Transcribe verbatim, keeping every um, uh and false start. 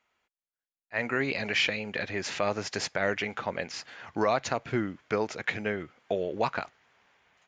Angry and ashamed at his father's disparaging comments, Ra Tapu builds a canoe, or waka.